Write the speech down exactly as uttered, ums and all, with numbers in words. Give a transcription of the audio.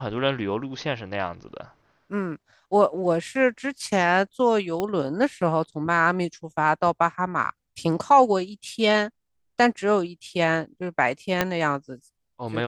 很多人旅游路线是那样子的。嗯，我我是之前坐游轮的时候，从迈阿密出发到巴哈马，停靠过一天，但只有一天，就是白天的样子。哦，没有